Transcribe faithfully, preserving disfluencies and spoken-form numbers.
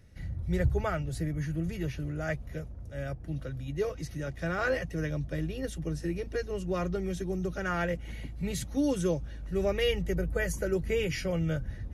Mi raccomando, se vi è piaciuto il video lasciate un like eh, appunto al video, iscrivetevi al canale, attivate la campanellina, su Serie Gameplay date uno sguardo al mio secondo canale. Mi scuso nuovamente per questa location